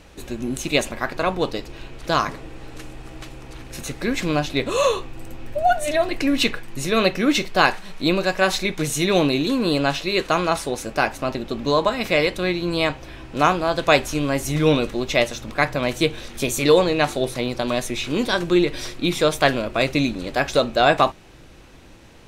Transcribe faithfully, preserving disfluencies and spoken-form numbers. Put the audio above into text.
Интересно, как это работает. Так. Кстати, ключ мы нашли. О, вот зеленый ключик. Зеленый ключик. Так. И мы как раз шли по зеленой линии и нашли там насосы. Так, смотри, тут голубая, фиолетовая линия. Нам надо пойти на зеленую, получается, чтобы как-то найти те зеленые насосы. Они там и освещены так были, и все остальное по этой линии. Так что давай попробуем.